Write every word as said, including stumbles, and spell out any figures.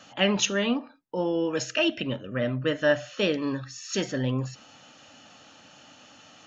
entering or escaping at the rim with a thin, sizzling